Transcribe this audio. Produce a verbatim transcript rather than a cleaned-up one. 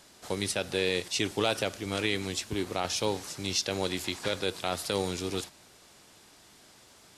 Comisia de Circulație a Primăriei Municipiului Brașov niște modificări de traseu în jurul